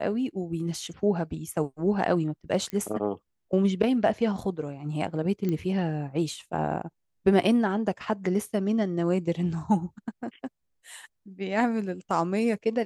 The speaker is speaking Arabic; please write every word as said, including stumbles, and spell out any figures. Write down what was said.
قوي وبينشفوها بيسووها قوي، ما بتبقاش لسه، اه. ومش باين بقى فيها خضرة، يعني هي أغلبية اللي فيها عيش. فبما إن عندك حد لسه من النوادر إن هو بيعمل الطعمية كده،